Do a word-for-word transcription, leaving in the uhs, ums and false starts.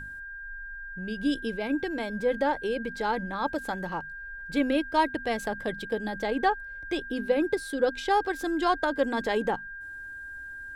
मिगी event manager दा एह् बिचार नापसंद हा जे में घट्ट पैसा खर्च करना चाहिदा ते इवेंट सुरक्षा पर समझौता करना चाहिदा।